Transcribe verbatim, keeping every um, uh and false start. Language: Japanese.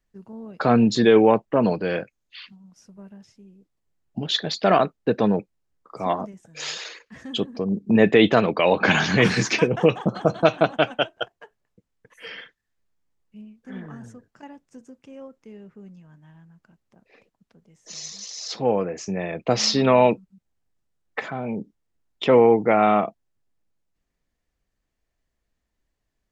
すごい。感じで終わったので、もう素晴らしい。もしかしたら合ってたのか、そうですね。ちょっと寝ていたのかわからないですけど。えー、でもあそこから続けようっていうふうにはならなかったってことですね。そうですね。私の環境が